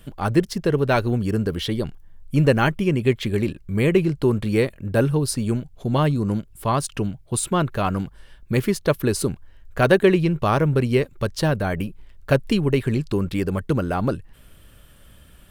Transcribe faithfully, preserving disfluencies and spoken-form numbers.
அதிர்ச்சி தருவதாகவும் இருந்த விஷயம், இந்த நாட்டிய நிகழ்ச்சிகளில் மேடையில் தோன்றிய டல்ஹௌசியும், ஹுமாயூனும், ஃபாஸ்டும், உஸ்மான் கானும், மெஃபிஸ்டஃப்லெஸும் கதகளியின் பாரம்பரிய பச்சா தாடி, கத்தி உடைகளில் தோன்றியது மட்டுமல்லாமல்